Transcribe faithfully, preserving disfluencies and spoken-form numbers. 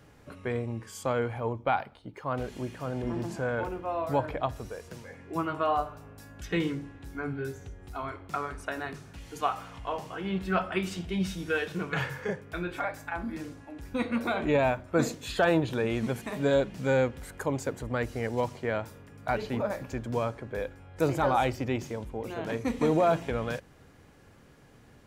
Being so held back, you kind of we kind of needed to our, rock it up a bit, didn't we? One of our team members, I won't I won't say names, was like, oh, I need to do an A C D C version of it, and the track's ambient. Yeah, but strangely, the the the concept of making it rockier actually work. did work a bit. Doesn't it sound does. like A C D C, unfortunately. No. We're working on it.